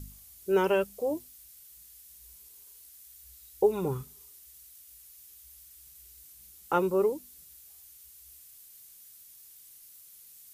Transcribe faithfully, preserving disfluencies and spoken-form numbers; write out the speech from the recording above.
на ръку uma amburu